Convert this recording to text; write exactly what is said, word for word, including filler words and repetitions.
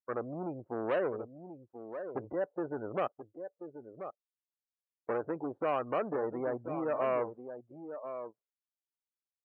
in a meaningful way. In a meaningful way. The depth isn't as much. The depth isn't as much. But I think we saw on Monday the idea of the idea of